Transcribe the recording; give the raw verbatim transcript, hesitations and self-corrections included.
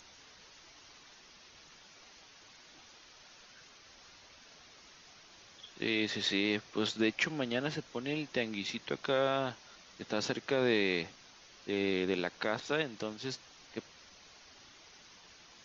Sí, sí, sí. Pues de hecho mañana se pone el tianguisito acá, que está cerca de, de, de la casa, entonces